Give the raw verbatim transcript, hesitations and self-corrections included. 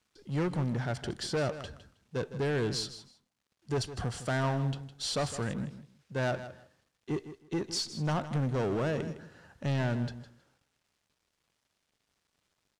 you're going to have to accept that there is this profound suffering that it, it's not going to go away. And